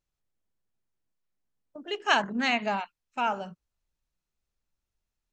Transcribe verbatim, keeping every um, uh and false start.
Complicado, né, Gá? Fala.